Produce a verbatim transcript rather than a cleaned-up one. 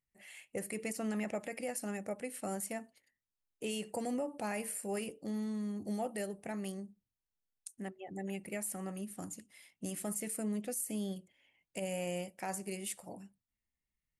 Eu fiquei pensando na minha própria criação, na minha própria infância, e como meu pai foi um, um modelo para mim na minha, na minha criação, na minha infância. Minha infância foi muito assim, é, casa, igreja, escola.